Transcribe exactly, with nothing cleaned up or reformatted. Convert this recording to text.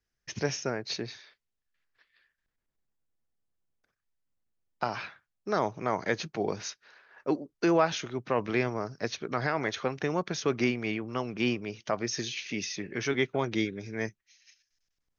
Estressante. Ah, não, não, é de boas. Eu, eu acho que o problema é, tipo, não, realmente, quando tem uma pessoa gamer e um não gamer, talvez seja difícil. Eu joguei com uma gamer, né?